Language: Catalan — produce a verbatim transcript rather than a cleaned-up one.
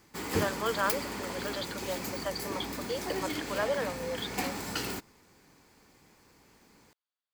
Durant molts anys, només els estudiants de sexe masculí es matriculaven a la universitat.